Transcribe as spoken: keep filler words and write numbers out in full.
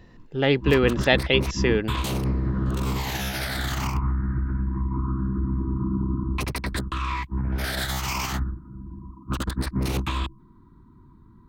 Lay blue and Z eight soon.